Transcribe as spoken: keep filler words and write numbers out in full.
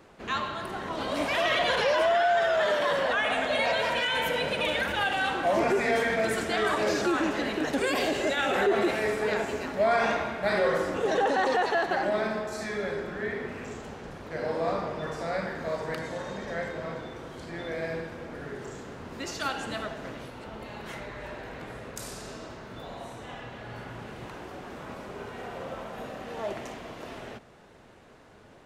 Not yours. One, two, and three. Okay, hold on. One more time. Your call's very important to me. All right, one, two, and three. This shot is never pretty.